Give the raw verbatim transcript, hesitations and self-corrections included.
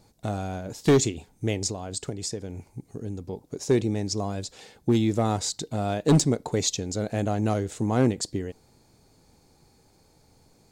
uh, thirty men's lives, twenty-seven are in the book, but thirty men's lives where you've asked uh, intimate questions, and, and I know from my own experience